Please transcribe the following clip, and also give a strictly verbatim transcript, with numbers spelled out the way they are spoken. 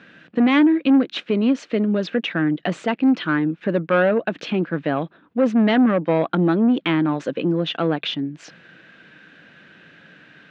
The manner in which Phineas Finn was returned a second time for the borough of Tankerville was memorable among the annals of English elections.